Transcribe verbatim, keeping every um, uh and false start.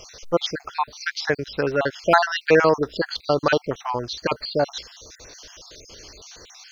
Looks at comment section and says, I've finally been able to fix my microphone. Step seven.